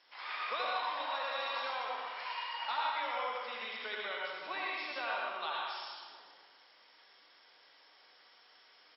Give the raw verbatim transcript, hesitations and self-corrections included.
Welcome to the Late Late Show. I'm your host, T V Straight Burns. Please sit down and relax.